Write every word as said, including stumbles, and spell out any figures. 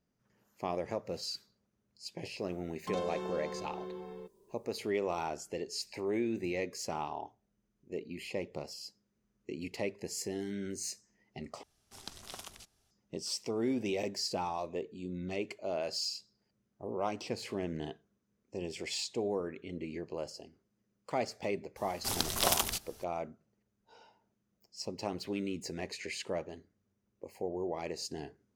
Father, help us, especially when we feel like we're exiled. Help us realize that it's through the exile that you shape us, that you take the sins and it's through the exile that you make us a righteous remnant that is restored into your blessing. Christ paid the price on the cross, but God, sometimes we need some extra scrubbing before we're white as snow.